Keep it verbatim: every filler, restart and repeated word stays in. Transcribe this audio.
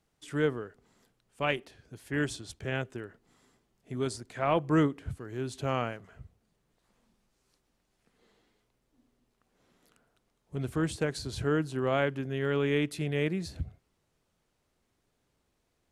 river, fight the fiercest panther. He was the cow brute for his time. When the first Texas herds arrived in the early eighteen eighties,